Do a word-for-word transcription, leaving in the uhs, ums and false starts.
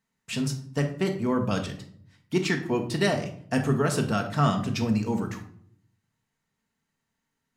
options that fit your budget. Get your quote today at Progressive dot com to join the over